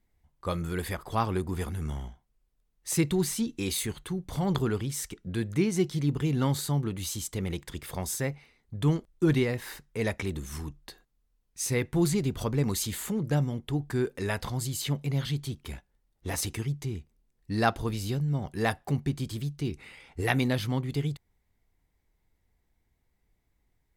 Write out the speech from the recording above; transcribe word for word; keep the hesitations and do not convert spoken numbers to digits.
comme veut le faire croire le gouvernement. C'est aussi et surtout prendre le risque de déséquilibrer l'ensemble du système électrique français dont E D F est la clé de voûte. C'est poser des problèmes aussi fondamentaux que la transition énergétique, la sécurité, l'approvisionnement, la compétitivité, l'aménagement du territoire.